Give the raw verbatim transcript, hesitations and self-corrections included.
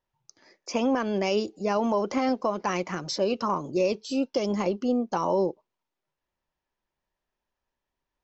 請問你有無聽過大潭水塘野豬徑喺邊度